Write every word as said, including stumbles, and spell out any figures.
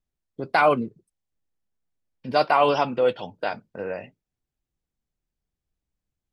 就大陆你你知道大陆他们都会统战，对不对？